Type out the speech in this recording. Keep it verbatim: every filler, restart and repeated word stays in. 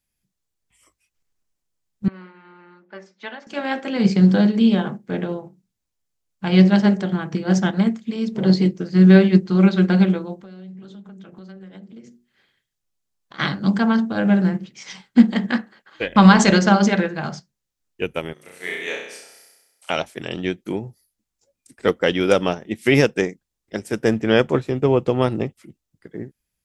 Mm, pues yo no es que vea televisión todo el día, pero hay otras alternativas a Netflix, pero si entonces veo YouTube, resulta que luego puedo incluso encontrar cosas de Netflix. Ah, nunca más poder ver Netflix. Sí, Vamos a ser osados y arriesgados. yo también preferiría eso. A la final en YouTube creo que ayuda más. Y fíjate, el setenta y nueve por ciento votó más Netflix. Increíble.